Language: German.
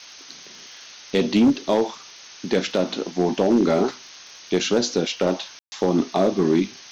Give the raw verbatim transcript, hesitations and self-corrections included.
Er dient auch der Stadt Wodonga, der Schwesterstadt von Albury